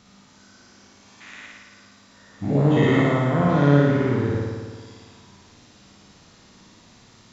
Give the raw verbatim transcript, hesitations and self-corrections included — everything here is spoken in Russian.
мультик моana на ютубе